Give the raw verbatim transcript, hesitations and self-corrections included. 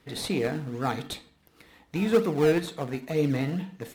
to see here, right. These are the words of the Amen, the